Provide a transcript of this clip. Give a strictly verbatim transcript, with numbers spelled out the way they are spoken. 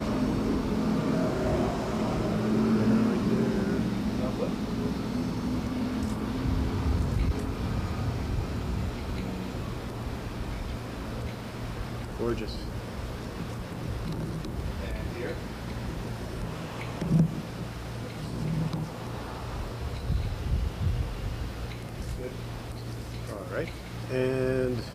Gorgeous. And here. Good. All right. And